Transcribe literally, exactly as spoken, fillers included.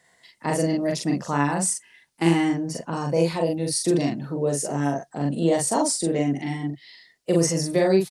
as an enrichment class. And uh, they had a new student who was uh, an E S L student, and it was his very